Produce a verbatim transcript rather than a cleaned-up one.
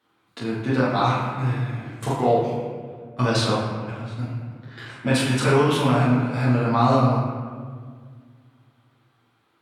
Det det, der bare, øh, forgår, og hvad så? Eller sådan. Mens for de tre hovedpersoner han handler det meget om